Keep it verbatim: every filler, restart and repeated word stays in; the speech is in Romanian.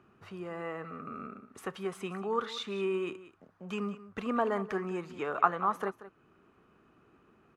fie, să fie singur și din primele întâlniri ale noastre